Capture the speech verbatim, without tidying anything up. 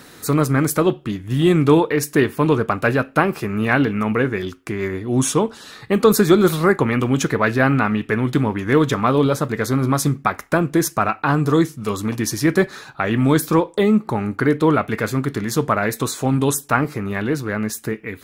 Personas me han estado pidiendo este fondo de pantalla tan genial, el nombre del que uso. Entonces yo les recomiendo mucho que vayan a mi penúltimo video llamado Las aplicaciones más impactantes para Android dos mil diecisiete. Ahí muestro en concreto la aplicación que utilizo para estos fondos tan geniales. Vean este efecto.